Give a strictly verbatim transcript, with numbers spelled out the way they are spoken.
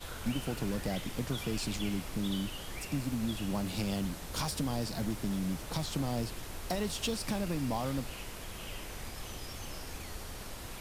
Beautiful to look at. The interface is really clean. It's easy to use with one hand. You customize everything you need to customize. And it's just kind of a modern